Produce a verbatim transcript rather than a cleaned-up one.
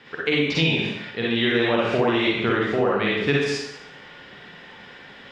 eighteenth in the year they went forty-eight thirty-four and made fifth